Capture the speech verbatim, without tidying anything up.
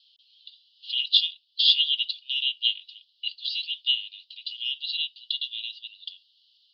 Fletcher sceglie di tornare indietro e così rinviene, ritrovandosi nel punto dove era svenuto.